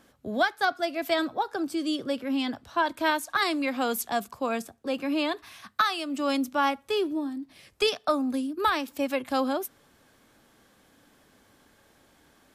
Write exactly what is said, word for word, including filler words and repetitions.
What's up, Laker fam? Welcome to the Laker Hand podcast. I am your host, of course, Laker Hand. I am joined by the one, the only, my favorite co-host,